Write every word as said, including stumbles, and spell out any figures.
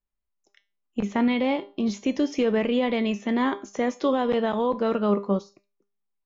Izan ere, instituzio berriaren izena zehaztu gabe dago gaur-gaurkoz.